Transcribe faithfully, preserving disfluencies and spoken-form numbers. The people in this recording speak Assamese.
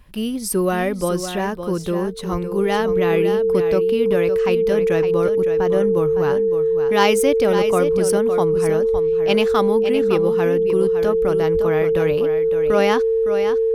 কি জোৱাৰ বজ্ৰা কোডো ঝংগুৰা ব্ৰাৰি কোটকীৰ দৰে খাদ্য দ্ৰব্যৰ উৎপাদন বঢ়োৱা ৰাইজে তেওঁলোকৰ ভোজন সম্ভাৰত এনে সামগ্ৰীৰ ব্যৱহাৰত গুৰুত্ব প্ৰদান কৰাৰ দৰে প্ৰয়াস প্ৰয়াস